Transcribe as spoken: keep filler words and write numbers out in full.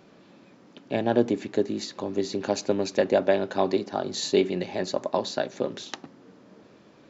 another difficulty is convincing customers that their bank account data is safe in the hands of outside firms